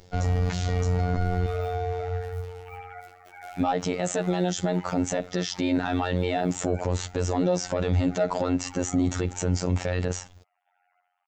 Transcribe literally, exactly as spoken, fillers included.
Multi-Asset-Management-Konzepte stehen einmal mehr im Fokus, besonders vor dem Hintergrund des Niedrigzinsumfeldes.